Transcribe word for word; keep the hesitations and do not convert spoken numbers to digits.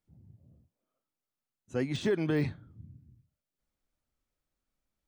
Say, you shouldn't be.